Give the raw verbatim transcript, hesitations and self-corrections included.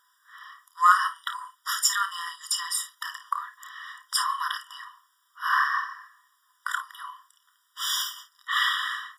우아함도 부지런해야 유지할 수 있다는 걸 처음 알았네요. 아, 그럼요.